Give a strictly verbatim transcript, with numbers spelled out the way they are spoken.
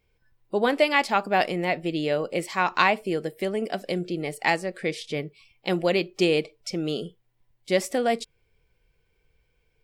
But one thing I talk about in that video is how I feel the feeling of emptiness as a Christian and what it did to me. Just to let you